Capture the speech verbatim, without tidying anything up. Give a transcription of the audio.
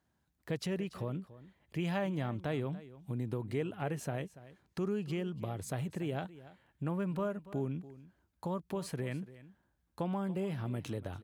ᱠᱟᱹᱪᱷᱟᱹᱨᱤ ᱠᱷᱚᱱ ᱨᱤᱦᱟᱹᱭ ᱧᱟᱢ ᱛᱟᱭᱚᱢ ᱩᱱᱤᱫᱚ ᱜᱮᱞ ᱟᱨᱮᱥᱟᱭ ᱛᱩᱨᱩᱭᱜᱮᱞ ᱵᱟᱨ ᱥᱟᱹᱦᱤᱛ ᱨᱮᱭᱟᱜ ᱱᱚᱵᱷᱮᱢᱵᱚᱨ ᱯᱩᱱ ᱠᱚᱨᱯᱥ ᱨᱮᱱ ᱠᱚᱢᱟᱱᱰ ᱮ ᱦᱟᱢᱮᱴ ᱞᱮᱫᱟ ᱾